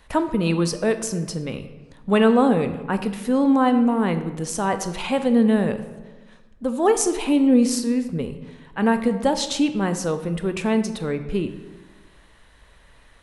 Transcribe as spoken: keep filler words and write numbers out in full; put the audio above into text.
Company was irksome to me. When alone, I could fill my mind with the sights of heaven and earth. The voice of Henry soothed me, and I could thus cheat myself into a transitory peace.